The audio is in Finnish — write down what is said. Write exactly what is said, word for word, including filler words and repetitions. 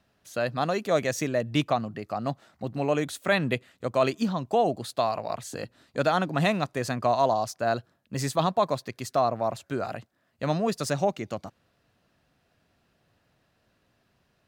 Mä en ole ikinä oikein silleen digannut digannut, mutta mulla oli yksi frendi, joka oli ihan kouku Star Warsia. Joten aina kun me hengattiin sen kanssa ala-asteella, niin siis vähän pakostikin Star Wars pyöri. Ja mä muistan se hoki tota.